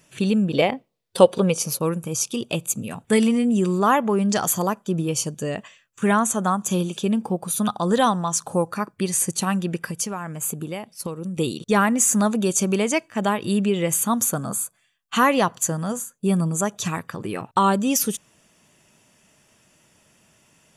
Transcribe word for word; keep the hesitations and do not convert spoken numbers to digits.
film bile toplum için sorun teşkil etmiyor. Dali'nin yıllar boyunca asalak gibi yaşadığı, Fransa'dan tehlikenin kokusunu alır almaz korkak bir sıçan gibi kaçıvermesi bile sorun değil. Yani sınavı geçebilecek kadar iyi bir ressamsanız her yaptığınız yanınıza kâr kalıyor. Adi suç